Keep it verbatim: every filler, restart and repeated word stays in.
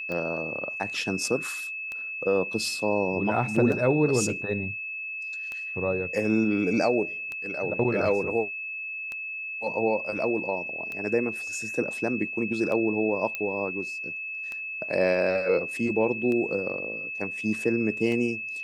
آه، اكشن صرف. آه، قصة والأحسن مقبولة الأول ولا بس. التاني في رأيك؟ ال- الاول الاول الأول الاول أحسن. هو هو هو الاول، اه طبعا. يعني دايما في سلسلة الافلام بيكون الجزء الاول هو اقوى جزء. آه في برضو آه كان في فيلم تاني